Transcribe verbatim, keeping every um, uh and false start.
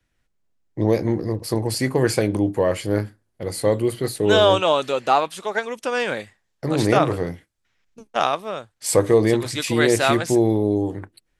Não, é, não, não você não conseguia conversar em grupo, eu acho, né? Era só duas pessoas, Não, né? não, d- dava pra você colocar em grupo também, ué. Eu não Acho que lembro, dava. velho. Dava. Só que eu Você lembro que conseguia tinha, conversar, mas. tipo.